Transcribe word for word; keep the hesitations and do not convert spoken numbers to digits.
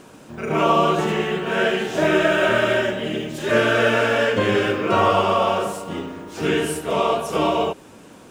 Rodzimej ziemi, cienie blaski, wszystko co